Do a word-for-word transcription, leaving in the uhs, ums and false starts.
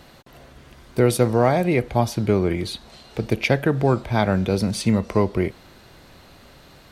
There's a variety of possibilities, but the checkerboard pattern doesn't seem appropriate.